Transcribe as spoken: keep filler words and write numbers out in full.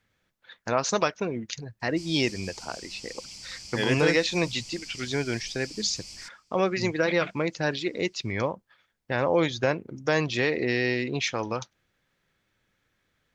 Yani aslında baktığında ülkenin her yerinde tarihi şey var. Ve Evet, bunları evet. gerçekten ciddi bir turizme dönüştürebilirsin. Ama bizimkiler yapmayı tercih etmiyor. Yani o yüzden bence e, inşallah